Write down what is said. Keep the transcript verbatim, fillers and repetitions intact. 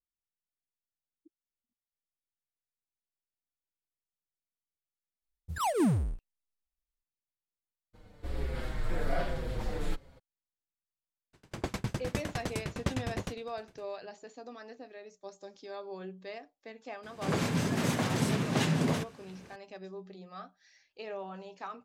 E pensa che se tu mi avessi rivolto la stessa domanda ti avrei risposto anch'io a volpe, perché una volta ero con il cane che avevo prima, ero nei campi